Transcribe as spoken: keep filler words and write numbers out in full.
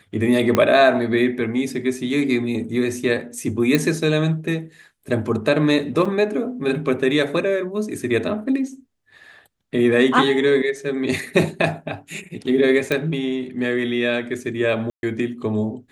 y tenía que pararme, pedir permiso, qué sé yo, y que me- yo decía, si pudiese solamente transportarme dos metros, me transportaría fuera del bus y sería tan feliz. Y de ahí que yo creo que esa es mi, yo creo que esa es mi, mi habilidad que sería muy útil como